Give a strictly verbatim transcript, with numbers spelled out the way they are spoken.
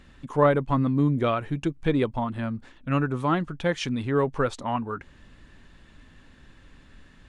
He cried upon the moon god, who took pity upon him, and under divine protection the hero pressed onward.